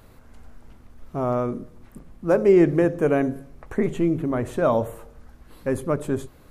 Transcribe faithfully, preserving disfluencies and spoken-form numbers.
Uh, let me admit that I'm preaching to myself as much as